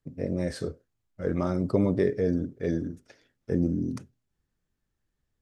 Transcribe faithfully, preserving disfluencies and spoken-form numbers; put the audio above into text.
en eso. El man como que el, el, el,